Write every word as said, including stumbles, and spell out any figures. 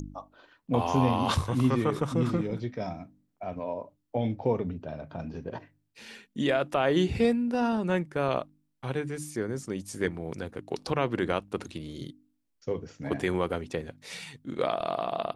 あ、もう常ににじゅう、にじゅうよじかん、あの、オンコールみたいな感じで。いや、大変だ。なんか、あれですよね。そのいつでも、なんかこう、トラブルがあった時に、そうですこう、ね。電話がみたいな。うわ